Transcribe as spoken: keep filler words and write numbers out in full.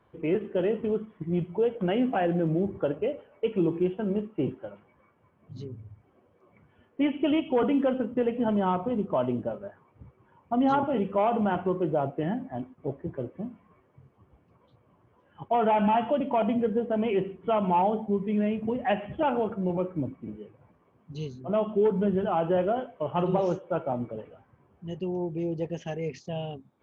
Paste करें फिर उस स्क्रिप्ट को एक नई फाइल में मूव करके एक लोकेशन में सेव करें जी। तो इसके लिए कोडिंग कर सकते हैं, लेकिन हम यहाँ पे रिकॉर्डिंग कर रहे हैं। हम यहाँ पे रिकॉर्ड मैक्रो पे जाते हैं एंड ओके करते हैं। और माइक्रो रिकॉर्डिंग करते समय एक्स्ट्रा माउस मूविंग नहीं, कोई एक्स्ट्रा वर्क वर्क मत कीजिएगा जी जी, मतलब कोड में आ जाएगा और हर बार एक्स्ट्रा काम करेगा, नहीं तो वो भी हो जाएगा सारे एक्स्ट्रा